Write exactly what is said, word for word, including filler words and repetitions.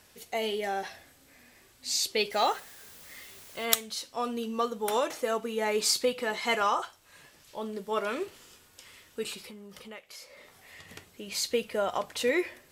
with a uh, speaker, and on the motherboard there'll be a speaker header on the bottom which you can connect the speaker up to.